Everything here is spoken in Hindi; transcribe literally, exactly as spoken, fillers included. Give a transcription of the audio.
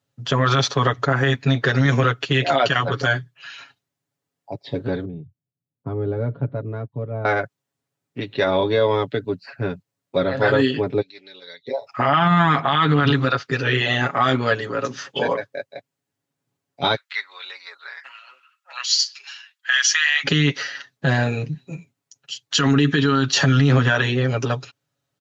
जबरदस्त हो रखा है, इतनी गर्मी हो रखी है कि क्या अच्छा बताएं। अच्छा, गर्मी। हमें लगा खतरनाक हो रहा है। ये क्या हो गया वहां पे कुछ बर्फ बर्फ अरे मतलब गिरने लगा क्या? हाँ, आग वाली बर्फ गिर रही है यहाँ, आग वाली बर्फ। और आग के गोले गिर रहे हैं। ऐसे है कि अ, चमड़ी पे जो छलनी हो जा रही है, मतलब